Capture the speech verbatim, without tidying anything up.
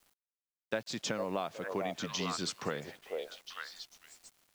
That's eternal life according to Jesus' prayer.